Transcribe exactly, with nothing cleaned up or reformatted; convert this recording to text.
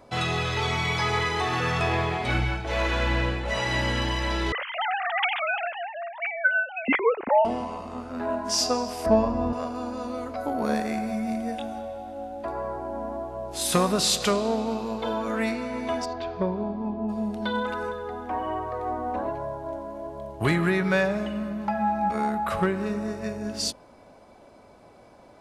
So far away, so the story's told. We remember Christmas.